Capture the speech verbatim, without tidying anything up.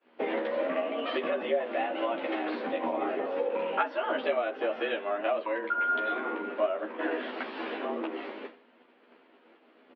Because you had bad luck and that stick line. I still don't understand why that C L C didn't work. That was weird. Whatever.